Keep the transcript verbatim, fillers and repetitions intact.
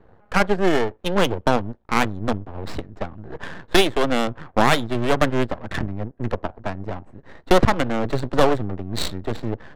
他就是因为有帮我们阿姨弄保险这样子，所以说呢，我阿姨就是要不然就是找他看那个那个保单这样子。结果他们呢，就是不知道为什么临时就是